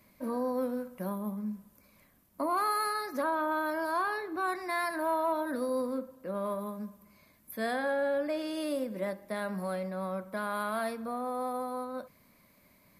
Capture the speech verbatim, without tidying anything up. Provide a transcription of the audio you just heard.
Lordom, Ozal Baneloludom, fölébredtem hajnaltájba.